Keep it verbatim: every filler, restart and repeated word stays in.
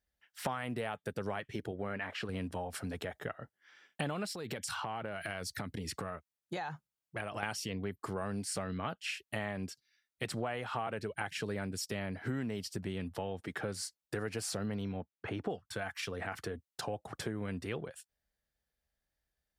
find out that the right people weren't actually involved from the get-go. And honestly, it gets harder as companies grow. Yeah. At Atlassian, we've grown so much, and it's way harder to actually understand who needs to be involved because there are just so many more people to actually have to talk to and deal with.